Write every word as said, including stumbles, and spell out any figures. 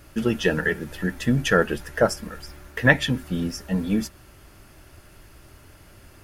usually generated through two charges to customers: connection fees and usage.